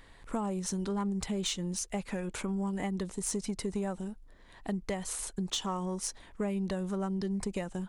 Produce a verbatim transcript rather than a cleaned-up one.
Cries and lamentations echoed from one end of the city to the other, and death and Charles reigned over London together.